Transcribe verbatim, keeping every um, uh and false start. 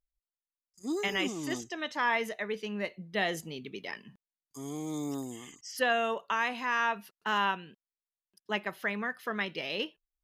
Mm. And I systematize everything that does need to be done. Mm. So I have um, like a framework for my day.